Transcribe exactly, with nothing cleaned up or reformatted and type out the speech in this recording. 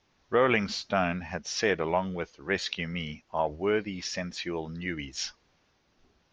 Rolling Stone had said along with "Rescue Me" are "worthy sensual newies".